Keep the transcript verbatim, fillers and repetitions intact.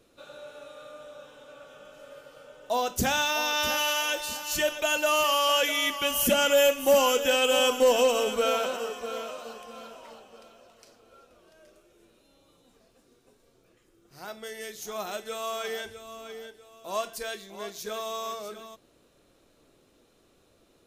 آتش چه بلایی به سر مادر مومن، همه شهدای آتش نشان